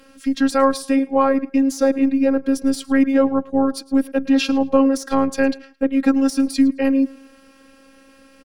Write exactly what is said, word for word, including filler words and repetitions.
features our statewide Inside Indiana Business radio reports with additional bonus content that you can listen to any